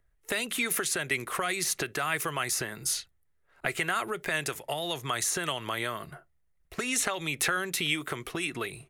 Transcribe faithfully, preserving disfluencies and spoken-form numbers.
Thank you for sending Christ to die for my sins. I cannot repent of all of my sin on my own. Please help me turn to you completely